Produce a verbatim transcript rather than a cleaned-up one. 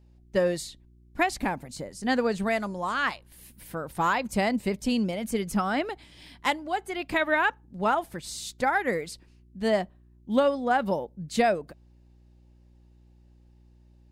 those press conferences. In other words, ran them live for five, ten, fifteen minutes at a time. And what did it cover up? Well, for starters, the low-level joke